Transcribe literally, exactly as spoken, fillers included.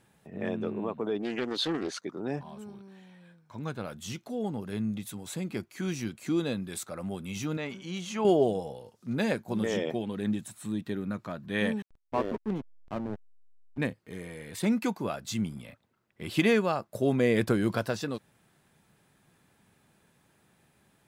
えー、だからまあこれ人間の罪ですけどね。ああ、そう考えたら自公の連立もせんきゅうひゃくきゅうじゅうきゅうねんですから、もうにじゅうねん以上ねこの自公の連立続いている中で、ねまあ、特にあのね、えー、選挙区は自民へ、えー、比例は公明へという形の